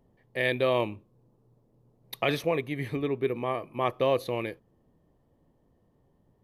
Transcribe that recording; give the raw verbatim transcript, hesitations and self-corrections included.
And um, I just want to give you a little bit of my, my thoughts on it.